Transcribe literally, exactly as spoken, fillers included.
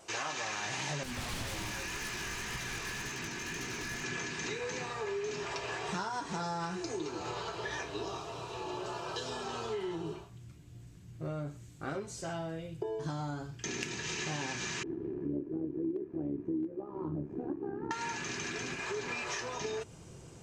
Now I had a Ha ha. Bad luck. Uh, I'm sorry. Ha. Ha. You play till you lost. Could be trouble.